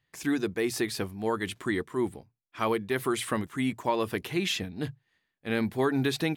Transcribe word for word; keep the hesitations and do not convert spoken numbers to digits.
through the basics of mortgage pre-approval, how it differs from pre-qualification, an important distinction